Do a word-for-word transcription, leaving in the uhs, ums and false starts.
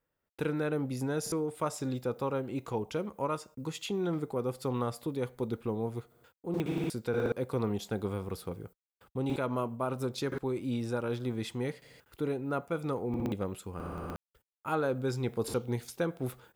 trenerem biznesu, facylitatorem i coachem oraz gościnnym wykładowcą na studiach podyplomowych Uniwersytetu Ekonomicznego we Wrocławiu. Monika ma bardzo ciepły i zaraźliwy śmiech, który na pewno umili Wam słuchanie. Ale bez niepotrzebnych wstępów